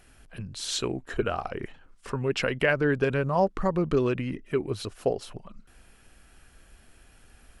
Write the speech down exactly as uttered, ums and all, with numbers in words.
And so could I, from which I gathered that in all probability it was a false one.